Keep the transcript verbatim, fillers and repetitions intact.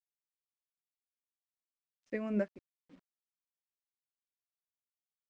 Segunda fila.